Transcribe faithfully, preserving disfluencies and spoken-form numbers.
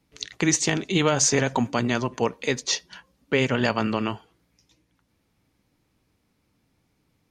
Christian iba a ser acompañado por Edge, pero le abandonó.